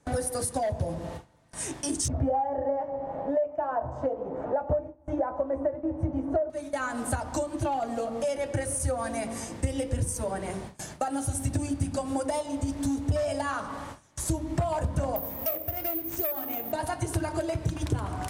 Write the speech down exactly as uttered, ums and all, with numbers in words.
a questo scopo. I C P R, le carceri, la polizia come servizi di sorveglianza, controllo e repressione delle persone vanno sostituiti con modelli di tutela, supporto e prevenzione basati sulla collettività.